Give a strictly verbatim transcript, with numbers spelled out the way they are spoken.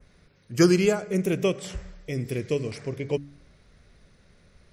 Jo diria entre tots, entre todos, perquè com